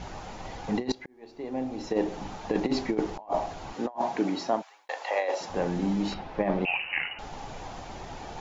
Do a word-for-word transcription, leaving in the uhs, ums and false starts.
In this previous statement, he said the dispute ought not to be something that tears the Lee family